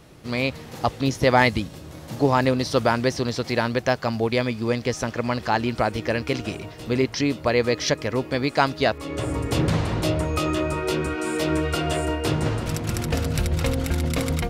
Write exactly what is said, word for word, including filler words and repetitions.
में अपनी सेवाएं दी। गुहा ने उन्नीस सौ बयानवे से उन्नीस सौ तिरानवे तक कंबोडिया में यूएन के संक्रमणकालीन प्राधिकरण के लिए मिलिट्री पर्यवेक्षक के रूप में भी काम किया।